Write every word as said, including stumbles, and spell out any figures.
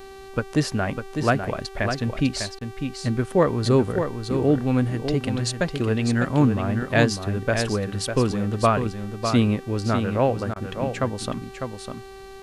But this night but this likewise night, passed, likewise in peace. passed in peace. And before it was and over, it was the over, old woman had taken to speculating in her own mind as to the best way of disposing of the body, seeing it was not at all likely to be troublesome.